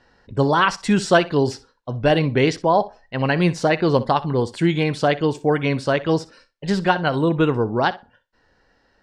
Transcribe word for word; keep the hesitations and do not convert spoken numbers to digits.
The last two cycles of betting baseball, and when I mean cycles, I'm talking about those three-game cycles, four-game cycles, I just gotten a little bit of a rut.